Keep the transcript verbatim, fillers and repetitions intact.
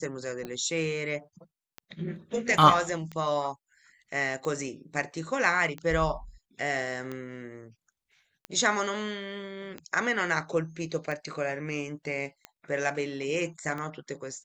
il Museo delle Cere, tutte Ah, cose un po' eh, così particolari, però ehm, diciamo non, a me non ha colpito particolarmente per la bellezza, no? Tutte queste